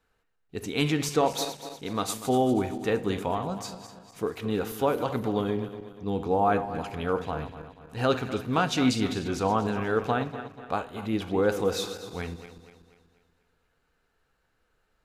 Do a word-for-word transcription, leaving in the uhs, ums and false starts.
If the engine stops, it must fall with deadly violence, for it can neither float like a balloon nor glide like an aeroplane. The helicopter is much easier to design than an aeroplane, but it is worthless when